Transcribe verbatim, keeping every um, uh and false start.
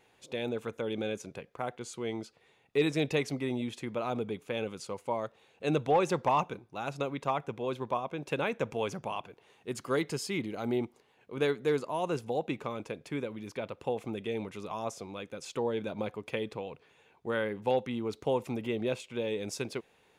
stand there for thirty minutes and take practice swings. It is going to take some getting used to, but I'm a big fan of it so far. And the boys are bopping. Last night we talked, the boys were bopping. Tonight the boys are bopping. It's great to see, dude. I mean, there, there's all this Volpe content, too, that we just got to pull from the game, which was awesome. Like that story that Michael Kay told, where Volpe was pulled from the game yesterday, and since it